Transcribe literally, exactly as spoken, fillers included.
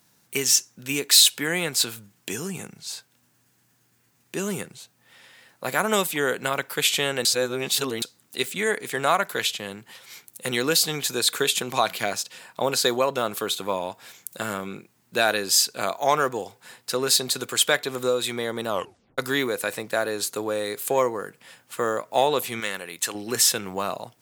is the experience of billions. Billions. Like, I don't know if you're not a Christian and say, if you're if you're not a Christian and you're listening to this Christian podcast, I want to say well done, first of all. Um, that is uh, honorable to listen to the perspective of those you may or may not agree with. I think that is the way forward for all of humanity, to listen well.